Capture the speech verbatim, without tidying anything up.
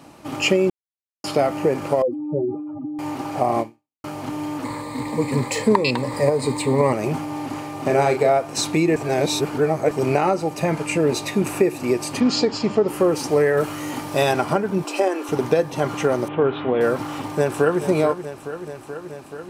change stop thread pause um, we can tune as it's running, and I got the speed of this. The nozzle temperature is two fifty. It's two sixty for the first layer and one hundred ten for the bed temperature on the first layer, and then for everything else, then for everything, for everything, for everything.